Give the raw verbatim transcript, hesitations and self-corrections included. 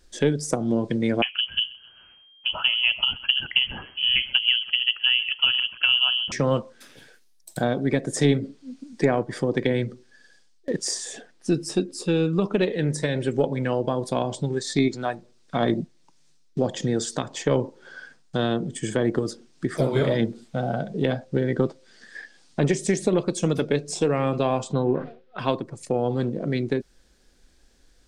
Tusensamordnera. Sean, uh, we get the team the hour before the game. It's to, to to look at it in terms of what we know about Arsenal this season. I I watched Neil's stats show, uh, which was very good before oh, the yeah. game. Uh, yeah, really good. And just just to look at some of the bits around Arsenal, how they're performing. I mean, they,